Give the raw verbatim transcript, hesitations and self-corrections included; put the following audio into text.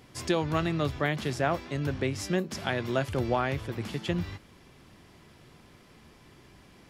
Still running those branches out in the basement. I had left a Y for the kitchen.